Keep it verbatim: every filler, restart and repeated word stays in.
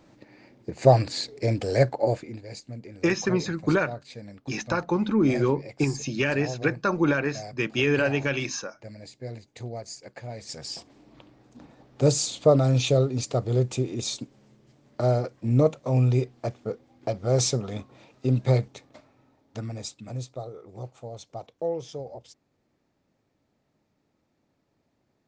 Es semicircular y está construido en sillares rectangulares de piedra de caliza. This financial instability is uh, not only adver adversely impact the municipal workforce, but also